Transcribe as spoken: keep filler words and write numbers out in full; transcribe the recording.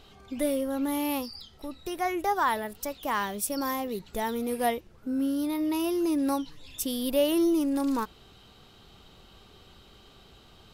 ദൈവമേ, കുട്ടികളുടെ വളർച്ചയ്ക്ക് ആവശ്യമായ വിറ്റാമിനുകൾ മീനെണ്ണയിൽ നിന്നും ചീരയിൽ നിന്നും